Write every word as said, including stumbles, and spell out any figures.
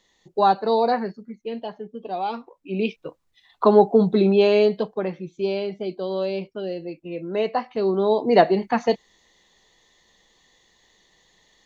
cuatro horas es suficiente, hacen su trabajo y listo. Como cumplimientos por eficiencia y todo esto, de, de que metas que uno, mira, tienes que hacer